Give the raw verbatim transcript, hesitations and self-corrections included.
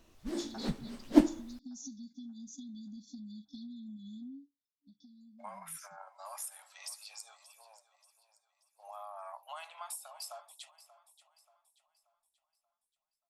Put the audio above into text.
Não consegui também saber definir quem é humano e quem é nossa, nossa, eu vi esses dias, eu vi um, uma, uma animação, sabe? Tipo,